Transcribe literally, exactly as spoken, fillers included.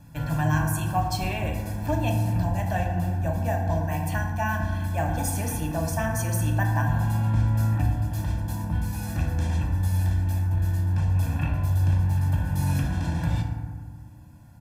同埋男視覺處，歡迎唔同嘅隊伍踴躍報名參加，由一小時到三小時不等。